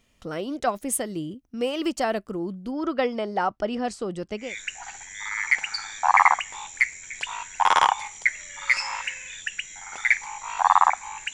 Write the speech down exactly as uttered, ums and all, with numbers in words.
client ಆಫೀಸಲ್ಲಿ ಮೇಲ್ವಿಚಾರಕ್ರು ದೂರುಗಳ್ನೆಲ್ಲ ಪರಿಹರ್ಸೋ ಜೊತೆಗೆ